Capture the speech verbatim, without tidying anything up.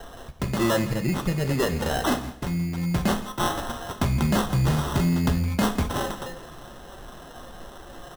La entrevista de divendres.